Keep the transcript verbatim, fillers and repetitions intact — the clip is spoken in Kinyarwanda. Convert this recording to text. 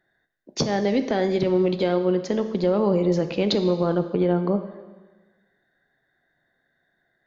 cyane bitangiriye mu miryango ndetse no kujya babohereza kenshi mu Rwanda kugira ngo